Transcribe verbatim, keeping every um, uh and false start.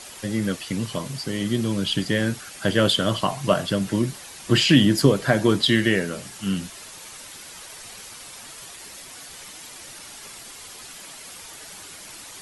一定的平衡，所以运动的时间还是要选好，晚上不不适宜做太过剧烈的。嗯。